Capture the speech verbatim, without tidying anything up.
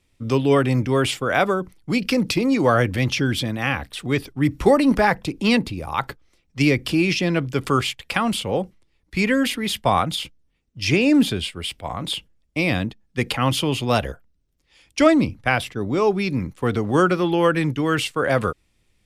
The Lord endures forever. We continue our adventures in Acts with reporting back to Antioch, the occasion of the first council, Peter's response, James's response, and the council's letter. Join me, Pastor Will Whedon, for the word of the Lord endures forever.